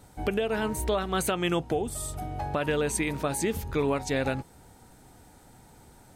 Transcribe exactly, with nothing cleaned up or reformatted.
Pendarahan setelah masa menopause, pada lesi invasif keluar cairan